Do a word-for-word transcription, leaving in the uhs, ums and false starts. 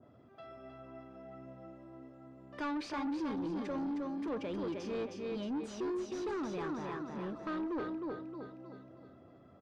高山密林中住着一只年轻漂亮的梅花鹿。